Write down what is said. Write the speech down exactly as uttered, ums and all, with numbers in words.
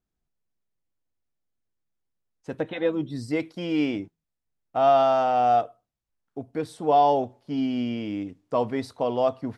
Você está querendo dizer que ah, o pessoal que talvez coloque o